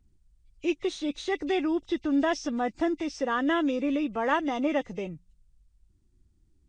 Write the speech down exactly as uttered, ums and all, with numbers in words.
इक शिक्षक दे रूप च तुं'दा समर्थन ते सराह्ना मेरे लेई बड़ा मैह्ने रखदे न।